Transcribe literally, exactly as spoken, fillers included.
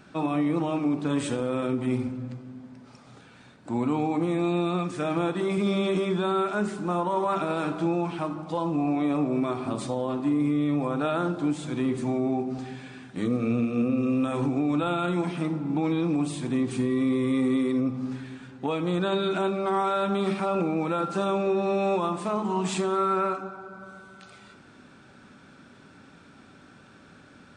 غير متشابه كلوا من ثمره إذا أثمر وآتوا حقه يوم حصاده ولا تسرفوا إنه لا يحب المسرفين ومن الأنعام حمولة وفرشا